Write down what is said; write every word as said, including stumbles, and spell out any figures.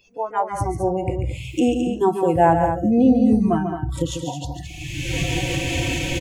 para a audição pública e não foi dada nenhuma resposta.